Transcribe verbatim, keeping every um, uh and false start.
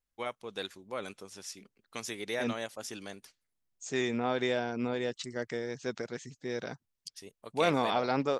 guapos del fútbol, entonces sí, conseguiría En- novia fácilmente. sí, no habría, no habría chica que se te resistiera. Sí, ok, Bueno, pero hablando,